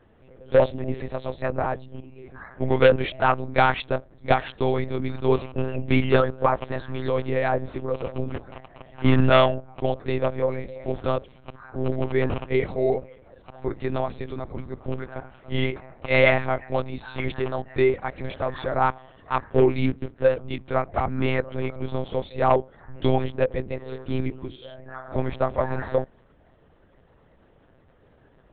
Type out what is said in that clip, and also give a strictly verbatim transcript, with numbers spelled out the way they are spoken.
Posso beneficiar a sociedade. O governo do estado gasta, gastou em dois mil e doze um bilhão e quatrocentos milhões de reais em segurança pública e não conteve a violência. Portanto, o governo errou porque não aceitou na política pública e erra quando insiste em não ter aqui no estado do Ceará a política de tratamento e inclusão social dos dependentes químicos, como está fazendo São